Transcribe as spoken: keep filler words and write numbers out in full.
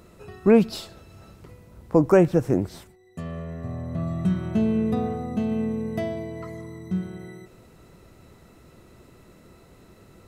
reach for greater things.